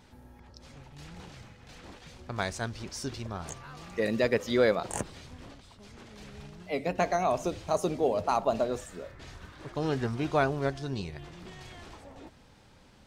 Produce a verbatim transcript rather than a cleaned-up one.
他买三匹四匹马，给人家个机会嘛。哎、欸，他刚好顺他顺过我的大半，他就死了。工人人飞过来，目标就是你。